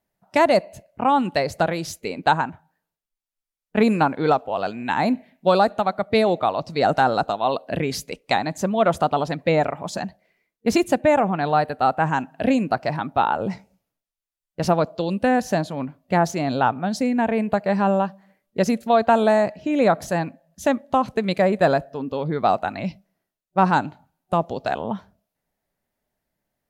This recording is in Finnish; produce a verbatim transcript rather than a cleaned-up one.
kädet ranteista ristiin tähän rinnan yläpuolelle näin. Voi laittaa vaikka peukalot vielä tällä tavalla ristikkäin, että se muodostaa tällaisen perhosen. Ja sitten se perhonen laitetaan tähän rintakehän päälle. Ja sä voit tuntea sen sun käsien lämmön siinä rintakehällä. Ja sitten voi tälleen hiljakseen, se tahti, mikä itselle tuntuu hyvältä, niin vähän taputella.